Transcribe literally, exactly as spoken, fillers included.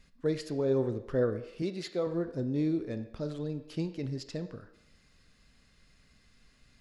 raced away over the prairie. He discovered a new and puzzling kink in his temper.